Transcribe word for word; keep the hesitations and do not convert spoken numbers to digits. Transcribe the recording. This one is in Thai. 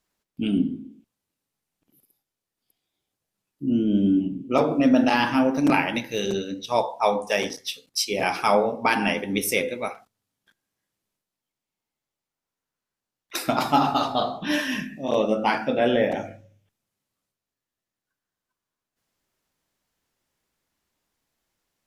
อืมอืมแล้วในบรรดาเฮาทั้งหลายนี่คือชอบเอาใจเชียร์เฮาบ้านไหนเป็นพิเศษหรือเปล่าโอ้สตาร์ทคนนั้นเลยอ่ะ